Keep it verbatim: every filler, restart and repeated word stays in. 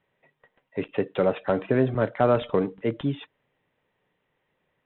Excepto las canciones marcadas con X.